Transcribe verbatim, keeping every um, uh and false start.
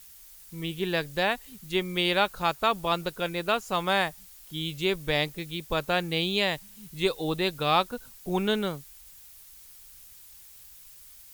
मिगी लगदा ऐ जे मेरा खाता बंद करने दा समां ऐ की जे बैंक गी पता नेईं ऐ जे ओह्दे गाह्क कु'न न।